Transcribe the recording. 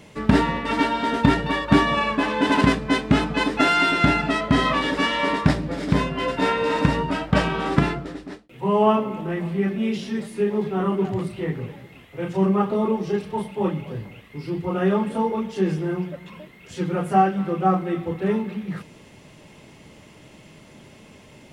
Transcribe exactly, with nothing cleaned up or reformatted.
Wołam najwierniejszych synów narodu polskiego, reformatorów Rzeczpospolitej, którzy upadającą ojczyznę przywracali do dawnej potęgi i